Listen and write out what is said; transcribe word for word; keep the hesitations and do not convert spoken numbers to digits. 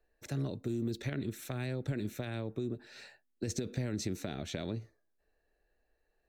We've done a lot of boomers, parenting fail, parenting fail, boomer. Let's do a parenting fail, shall we?